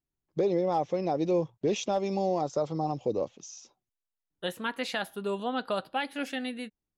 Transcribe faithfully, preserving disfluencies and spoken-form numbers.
بریم این حرفای نوید رو بشنویم و از طرف منم خداحافظ. قسمت شصت و دو کاتبک رو شنیدید.